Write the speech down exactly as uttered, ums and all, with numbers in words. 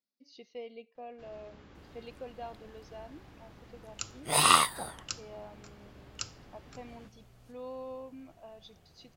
J'ai fait l'école euh, j'ai fait l'école d'art de Lausanne en photographie. Et euh, après mon diplôme, euh, j'ai tout de suite